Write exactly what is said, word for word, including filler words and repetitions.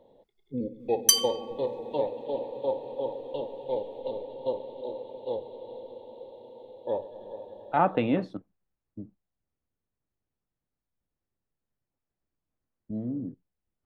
Ah, tem isso? Hum.